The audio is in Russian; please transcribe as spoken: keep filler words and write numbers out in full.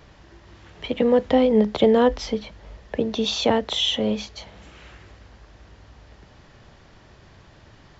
перемотай на тринадцать пятьдесят шесть